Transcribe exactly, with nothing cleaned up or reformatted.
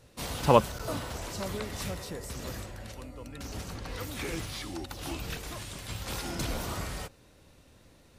잡았.